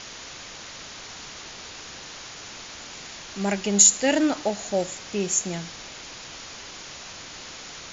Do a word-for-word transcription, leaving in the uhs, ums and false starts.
моргенштерн ohov песня